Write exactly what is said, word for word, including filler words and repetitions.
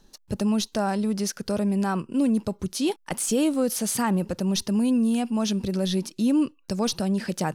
потому что люди, с которыми нам, ну, не по пути, отсеиваются сами, потому что мы не можем предложить им того, что они хотят.